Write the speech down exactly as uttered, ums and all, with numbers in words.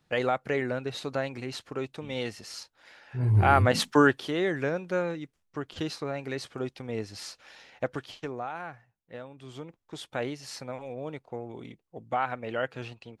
para ir lá para a Irlanda estudar inglês por oito meses. Ah, mas Uhum. por que Irlanda e por que estudar inglês por oito meses? É porque lá é um dos únicos países, se não o único, ou, e- ou barra melhor que a gente